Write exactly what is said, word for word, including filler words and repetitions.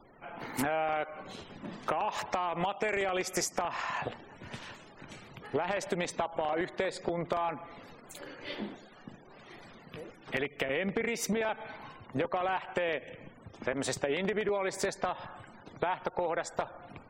ää, kahta materialistista lähestymistapaa yhteiskuntaan. Eli empirismiä, joka lähtee tämmöisestä individualistisesta lähtökohdasta,